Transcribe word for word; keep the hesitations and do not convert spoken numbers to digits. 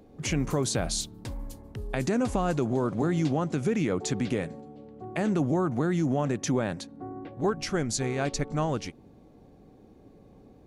Process. Identify the word where you want the video to begin and the word where you want it to end. Word trims A I technology.